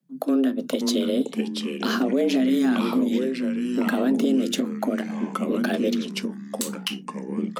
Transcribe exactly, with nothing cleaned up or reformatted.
Kunda bitekere ahabw'enjara eyanguhire nkaba ntiine kyokukora nkabirya.